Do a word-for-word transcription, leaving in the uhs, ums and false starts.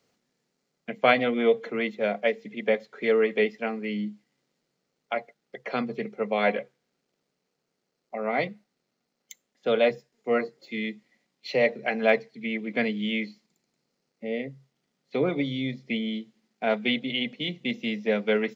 And finally, we will create a I C P Bex query based on the accompanied provider. All right. So let's first to check analytics view. We're going to use. Okay. So we will use the uh, V B A P. This is a very